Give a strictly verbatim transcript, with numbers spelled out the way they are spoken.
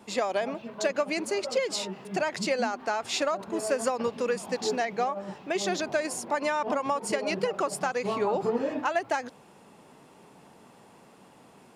jeziorem. Czego więcej chcieć w trakcie lata, w środku sezonu turystycznego? Myślę, że to jest wspaniała promocja nie tylko Starych Juch, ale także